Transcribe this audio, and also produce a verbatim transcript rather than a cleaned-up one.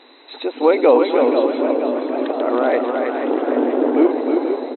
It's just Wingo. All right. Move, move.